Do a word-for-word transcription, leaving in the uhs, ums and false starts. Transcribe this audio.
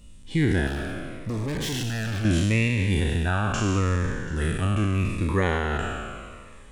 Here then, the wretched man whose name he had not learned lay underneath the ground.